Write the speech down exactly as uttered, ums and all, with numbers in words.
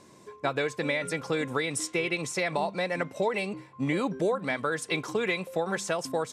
Now, those demands include reinstating Sam Altman and appointing new board members, including former Salesforce